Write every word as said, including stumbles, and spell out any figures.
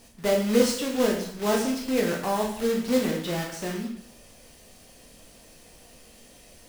Then Mister Woods wasn't here all through dinner, Jackson.